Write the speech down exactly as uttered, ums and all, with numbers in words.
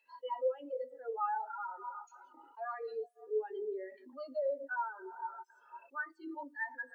And I'm going to get this for a while. Um, I already used one in here. I believe there's um, first two full size